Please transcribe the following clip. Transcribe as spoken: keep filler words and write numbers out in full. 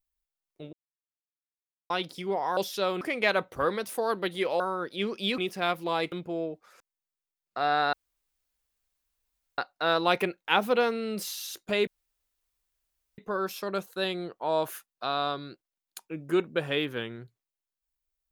Like, you are also you can get a permit for it, but you are you you need to have like simple, uh, uh, like an evidence paper sort of thing of um good behaving.